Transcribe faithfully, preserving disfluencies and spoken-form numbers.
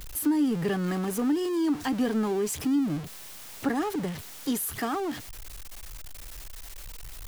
с наигранным изумлением обернулась к нему. «Правда? Искала?»